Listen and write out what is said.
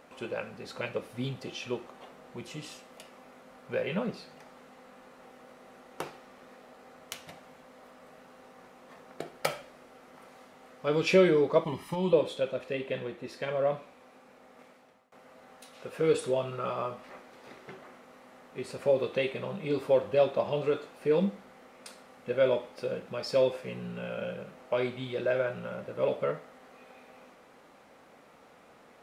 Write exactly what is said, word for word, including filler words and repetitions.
to them, this kind of vintage look, which is very nice. I will show you a couple of photos that I've taken with this camera. The first one uh, is a photo taken on Ilford Delta one hundred film, developed uh, myself in uh, I D eleven uh, developer.